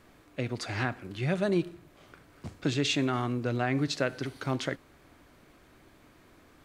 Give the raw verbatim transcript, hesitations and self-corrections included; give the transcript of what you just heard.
able to happen. Do you have any position on the language that the contract